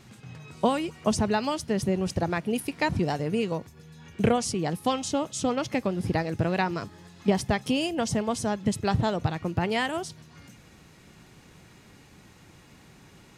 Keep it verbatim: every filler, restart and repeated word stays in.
Hoy os hablamos desde nuestra magnífica ciudad de Vigo. Rosy y Alfonso son los que conducirán el programa. Y hasta aquí nos hemos desplazado para acompañaros.